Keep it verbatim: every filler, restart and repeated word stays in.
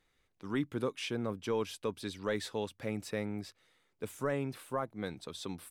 The reproduction of George Stubbs's racehorse paintings, the framed fragment of some